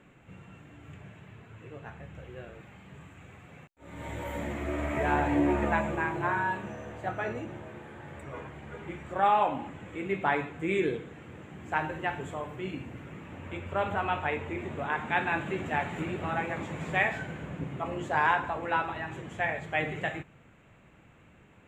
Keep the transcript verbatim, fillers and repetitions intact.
Itu kakek tuh ya. Ya ini kenang-kenangan. Siapa ini? Ikrom. Ini Baidil, santrinya Bu Sofi. Ikrom sama Baidil itu akan nanti jadi orang yang sukses, pengusaha atau ulama yang sukses. Baidil jadi